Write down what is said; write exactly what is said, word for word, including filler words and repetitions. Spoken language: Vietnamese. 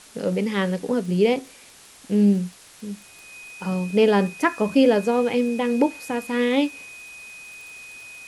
ở bên Hàn là cũng hợp lý đấy. Ừm. Ừm. Ờ, nên là chắc có khi là do em đang book xa xa ấy.